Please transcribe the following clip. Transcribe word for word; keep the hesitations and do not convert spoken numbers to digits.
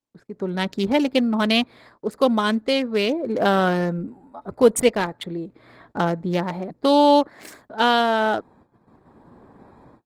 उसकी तुलना की है लेकिन उन्होंने उसको मानते हुए अ, कोत्से का एक्चुअली अ, दिया है। तो अ